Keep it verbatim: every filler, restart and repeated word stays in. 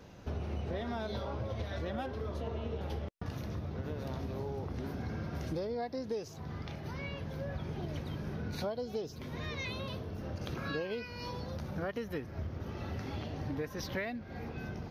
Remal. Remal. Devi, what is this? What is this? Devi, what is this? This is train.